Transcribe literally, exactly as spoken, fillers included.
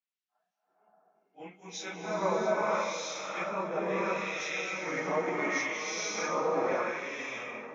Un concepte relacionat és el de menes funcions polinòmiques territorials.